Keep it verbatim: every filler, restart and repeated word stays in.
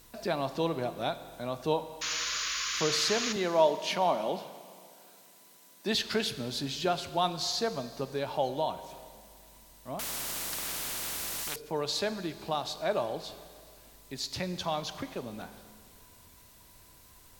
Down, I thought about that, and I thought, for a seven-year-old child, this Christmas is just one-seventh of their whole life, right? But for a seventy-plus adult, it's ten times quicker than that.